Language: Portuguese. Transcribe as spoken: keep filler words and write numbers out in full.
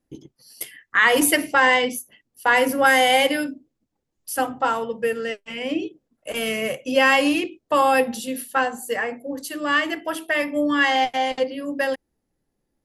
Aí você faz, faz o aéreo São Paulo, Belém, é, e aí pode fazer, aí curte lá e depois pega um aéreo Belém.